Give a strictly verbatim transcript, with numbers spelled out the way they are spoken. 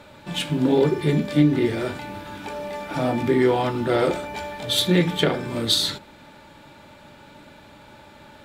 Much more in India um, beyond uh, snake charmers.